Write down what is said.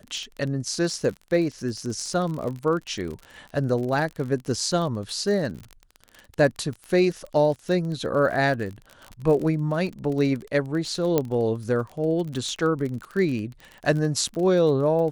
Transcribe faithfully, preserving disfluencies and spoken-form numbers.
much and insist that faith is the sum of virtue and the lack of it the sum of sin, that to faith all things are added, but we might believe every syllable of their whole disturbing creed and then spoil it all